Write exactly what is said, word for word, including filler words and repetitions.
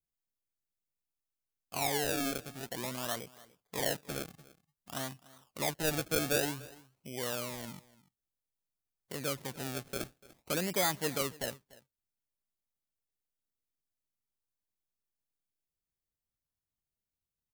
ايوه تثبت، الله ينور عليك. ولعبت اه ولعبت برضه فول جايز و فول جايز ستاب. كلمني كده عن فول جايز ستاب.